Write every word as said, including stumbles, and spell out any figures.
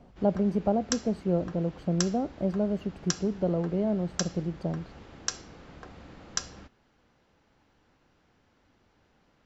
La principal aplicació de l'oxamida és la de substitut de la urea en els fertilitzants.